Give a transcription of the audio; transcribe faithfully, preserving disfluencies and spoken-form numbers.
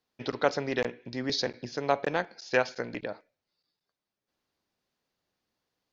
trukatzen diren dibisen izendapenak zehazten dira.